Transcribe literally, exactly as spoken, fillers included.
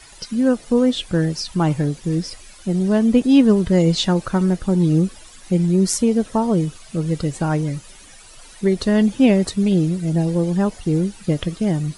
To you are foolish birds, my herders, and when the evil day shall come upon you, and you see the folly of your desire, return here to me, and I will help you yet again.